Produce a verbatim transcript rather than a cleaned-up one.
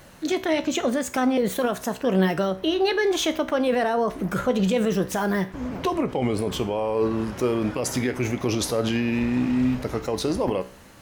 Będzie to jakieś odzyskanie surowca wtórnego i nie będzie się to poniewierało, choć gdzie wyrzucane. Dobry pomysł, no trzeba ten plastik jakoś wykorzystać i taka kaucja jest dobra.